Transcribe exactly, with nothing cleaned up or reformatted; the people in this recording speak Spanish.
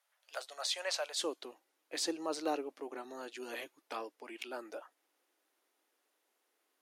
Las donaciones a Lesoto es el más largo programa de ayuda ejecutado por Irlanda.